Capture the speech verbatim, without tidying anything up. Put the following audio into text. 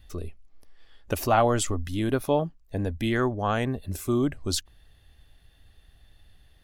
The flowers were beautiful, and the beer, wine, and food was